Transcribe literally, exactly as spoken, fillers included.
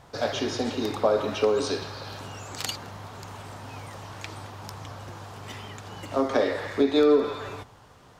I actually think he quite enjoys it. Okay, we do